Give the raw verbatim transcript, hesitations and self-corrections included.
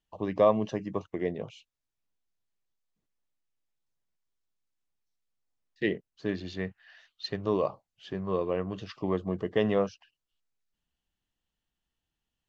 perjudicaba mucho a equipos pequeños. Sí, sí, sí, sí, sin duda, sin duda. Hay muchos clubes muy pequeños.